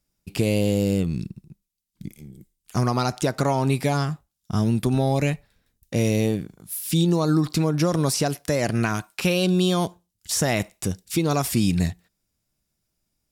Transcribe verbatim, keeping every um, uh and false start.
che ha una malattia cronica, ha un tumore, e fino all'ultimo giorno si alterna chemio set fino alla fine.